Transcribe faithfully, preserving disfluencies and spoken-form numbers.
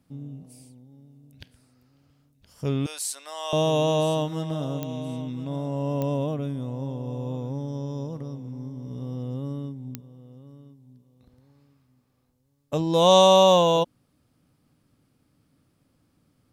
خلصنا من النار يا رب الله